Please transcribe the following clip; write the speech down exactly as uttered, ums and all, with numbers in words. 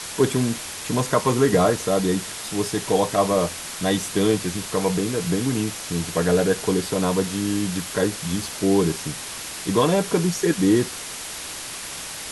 Pô, tinha, um, tinha umas capas legais, sabe? Aí, tipo, se você colocava na estante, assim, ficava bem, bem bonito, assim. Tipo, a galera colecionava de, de ficar, de expor, assim. Igual na época do C D.